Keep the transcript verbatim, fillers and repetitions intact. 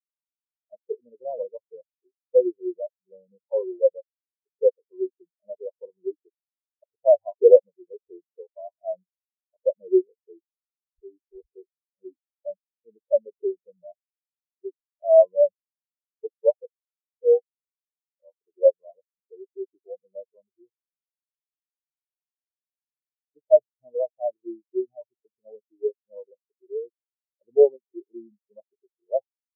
I put them in a Galway roster actually. Very, very wet and rainy, horrible weather. It's perfect for rooting, and I do have one of the routers. I supply half the allotment with this food so far, and I've got my root at three, three, four, six, eight, ten, maybe ten of those in there, which are um, good profit. So, you know, for the global around it, so we'll see if people want them later on the view. Just like kind of outside of the greenhouse is something I want to be working on over the next couple of days. At the moment, it leans dramatically to the west,